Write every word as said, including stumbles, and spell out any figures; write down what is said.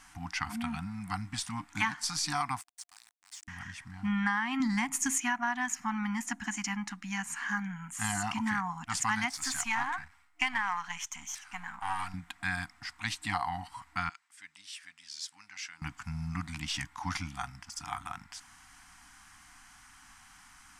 Botschafterin. Mhm. Wann bist du? Ja. Letztes Jahr oder nicht mehr? Nein, letztes Jahr war das von Ministerpräsident Tobias Hans. Ja, genau, okay. das, das war letztes, letztes Jahr. Jahr. Okay. Genau, richtig, genau. Und äh, spricht ja auch äh, für dich, für dieses wunderschöne, knuddelige Kuschelland Saarland.